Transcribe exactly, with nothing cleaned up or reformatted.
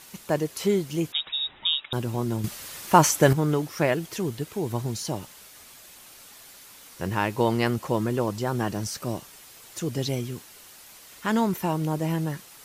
berättade tydligt honom, fastän hon nog själv trodde på vad hon sa. Den här gången kommer lodjan när den ska, trodde Reijo. Han omfamnade henne